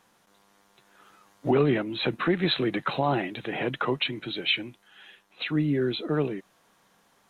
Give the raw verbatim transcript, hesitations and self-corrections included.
Williams had previously declined the head coaching position three years earlier.